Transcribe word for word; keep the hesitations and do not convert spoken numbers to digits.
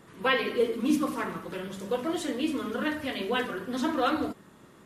Vale, el mismo fármaco, pero nuestro cuerpo no es el mismo, no reacciona igual, porque no se ha probado.